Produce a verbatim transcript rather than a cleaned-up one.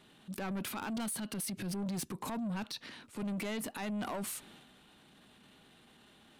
damit veranlasst hat, dass die Person, die es bekommen hat, von dem Geld einen auf